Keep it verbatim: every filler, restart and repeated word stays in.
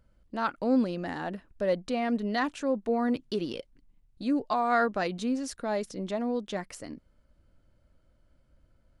Not only mad, but a damned natural-born idiot. You are, by Jesus Christ and General Jackson.